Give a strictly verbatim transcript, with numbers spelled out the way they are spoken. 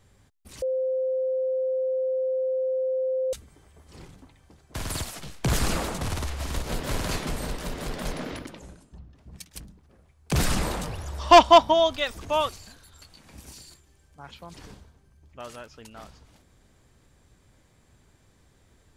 Oh, get fucked! Nice one. That was actually nuts.